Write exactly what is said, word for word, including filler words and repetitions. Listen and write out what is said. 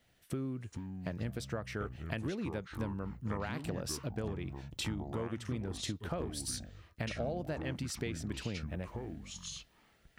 food and infrastructure, and really the, the miraculous ability to go between those two coasts and all of that empty space in between. And it,